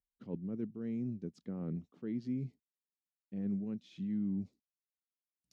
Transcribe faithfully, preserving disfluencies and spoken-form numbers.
called Mother Brain that's gone crazy and wants you